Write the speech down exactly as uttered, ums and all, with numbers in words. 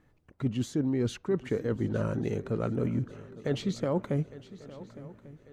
Could you send me a scripture every now and then? Because I know you. And she said, okay. And she said, okay, okay.